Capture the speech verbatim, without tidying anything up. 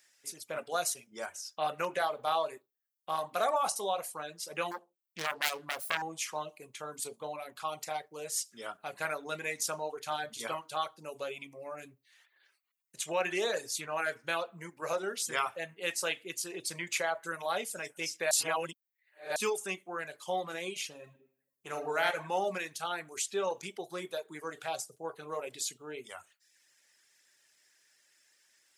It's, it's been a blessing. Yes. Uh, no doubt about it. Um, but I lost a lot of friends. I don't, you know, my, my phone shrunk in terms of going on contact lists. Yeah. I've kind of eliminated some over time. Just yeah. don't talk to nobody anymore. And it's what it is, you know, and I've met new brothers and, yeah. and it's like, it's, a, it's a new chapter in life. And I think that, you know, I still think we're in a culmination. You know, we're at a moment in time where still people believe that we've already passed the fork in the road. I disagree. Yeah.